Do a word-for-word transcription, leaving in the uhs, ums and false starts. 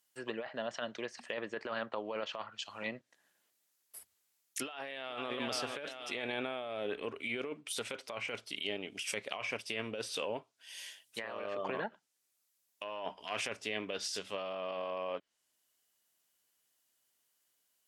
بالوحده مثلا طول السفريه بالذات لو هي مطوله شهر شهرين؟ لا هي انا لما سافرت يعني انا يوروب سافرت عشرة يعني مش فاكر عشرة ايام بس اه يعني ولا في كل ده اه عشرة ايام بس ف